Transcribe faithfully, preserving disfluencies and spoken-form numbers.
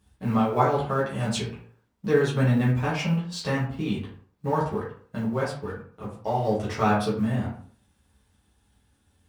And my wild heart answered, "There has been an impassioned stampede, northward and westward, of all the tribes of man."